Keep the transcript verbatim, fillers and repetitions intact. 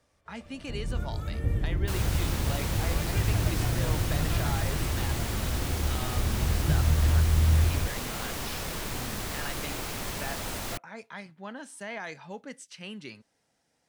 I think it is evolving. I really do. Like, I, I think we still fetishize that um, stuff very, very much. And I think that, but I, I want to say, I hope it's changing.